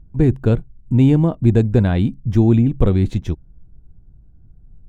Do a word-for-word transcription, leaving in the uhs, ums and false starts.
അംബേദ്കർ നിയമ വിദഗ്ധനായി ജോലിയിൽ പ്രവേശിച്ചു.